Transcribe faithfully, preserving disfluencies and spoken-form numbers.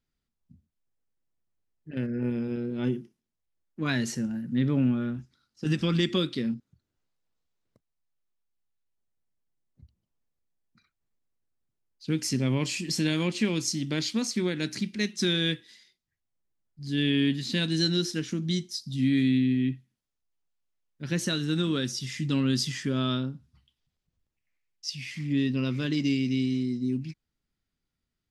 Euh, ouais, ouais, c'est vrai. Mais bon, euh, ça dépend de l'époque. C'est vrai que c'est l'aventure, c'est l'aventure aussi. Bah, je pense que ouais, la triplette euh, du, du Seigneur des Anneaux slash Hobbit, du reste Seigneur des Anneaux, ouais, si je suis dans le, si je suis à, si je suis dans la vallée des, des, des Hobbits.